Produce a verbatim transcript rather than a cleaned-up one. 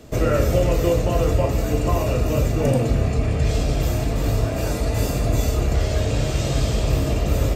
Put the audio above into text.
Pull up those motherfucking katanas. Let's go.